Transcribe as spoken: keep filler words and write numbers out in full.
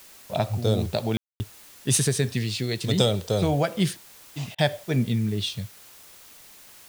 aku betul. tak boleh. It's a sensitive issue actually. Betul, betul. So what if it happen in Malaysia?